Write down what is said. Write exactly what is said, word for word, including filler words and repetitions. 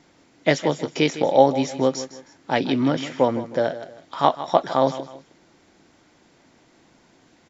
As was the case for all these works, I emerged from the hothouse